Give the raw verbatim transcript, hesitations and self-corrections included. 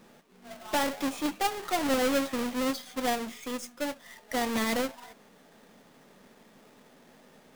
Participan como ellos mismos Francisco Canaro,